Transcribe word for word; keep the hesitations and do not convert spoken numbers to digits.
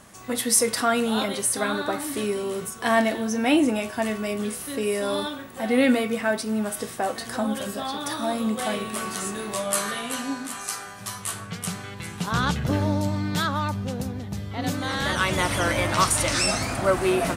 which was so tiny and just surrounded by fields, and it was amazing. It kind of made me feel, I don't know, maybe how Jeannie must have felt to come from such a tiny, tiny place. And I met her in Austin, where we have